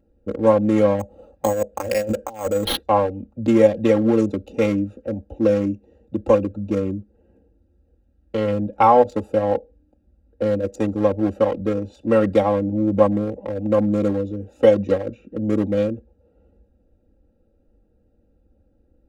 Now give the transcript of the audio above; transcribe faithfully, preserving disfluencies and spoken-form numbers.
Romeo uh, and others, um, they are they are willing to cave and play the political game. And I also felt, and I think a lot of people felt this, Merrick Garland, who Obama um, nominated, was a fair judge, a middleman.